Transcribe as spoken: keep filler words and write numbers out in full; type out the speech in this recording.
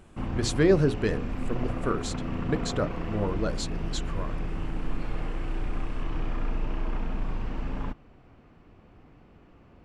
Miss Vale has been, from the first, mixed up more or less in this crime.